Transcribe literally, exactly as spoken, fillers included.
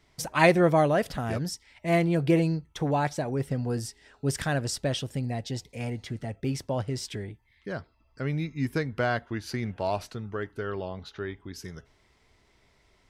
either of our lifetimes. Yep. And, you know, getting to watch that with him was, was kind of a special thing that just added to it, that baseball history. Yeah. I mean, you, you think back, we've seen Boston break their long streak. We've seen the